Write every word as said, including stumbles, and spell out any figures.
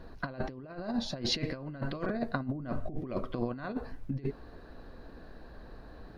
A la teulada s'aixeca una torre amb una cúpula octogonal de